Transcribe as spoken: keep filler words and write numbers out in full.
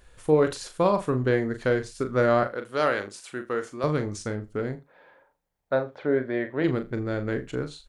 For it is far from being the case that they are at variance through both loving the same thing, and through the agreement in their natures,